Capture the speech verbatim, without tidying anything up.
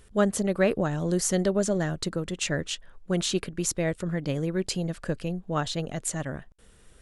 Once in a great while, Lucinda was allowed to go to church when she could be spared from her daily routine of cooking, washing, et cetera.